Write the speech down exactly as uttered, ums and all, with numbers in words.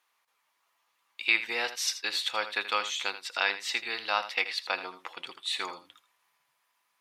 Evertz ist heute Deutschlands einzige Latex-Ballon-Produktion.